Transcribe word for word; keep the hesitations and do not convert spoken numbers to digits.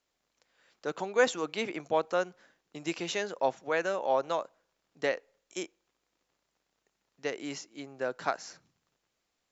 The Congress will give important indications of whether or not that it that is in the cards